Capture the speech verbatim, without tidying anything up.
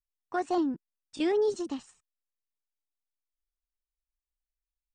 午前じゅうにじです。